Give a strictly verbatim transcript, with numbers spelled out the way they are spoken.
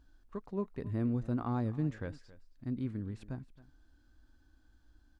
Brooke looked at him with an eye of interest and even respect.